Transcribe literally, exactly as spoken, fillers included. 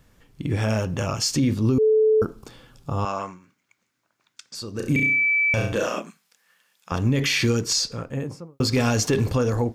You had uh, Steve Lukather. Um, so that you had um, uh, Nick Schutz, uh, and some of those guys didn't play their whole